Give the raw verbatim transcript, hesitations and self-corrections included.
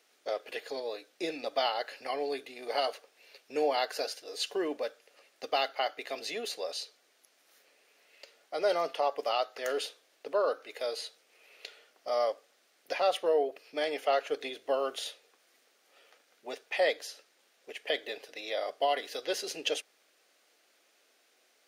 uh, particularly in the back, not only do you have no access to the screw, but the backpack becomes useless. And then on top of that, there's the bird, because uh, the Hasbro manufactured these birds with pegs, which pegged into the uh, body. So this isn't just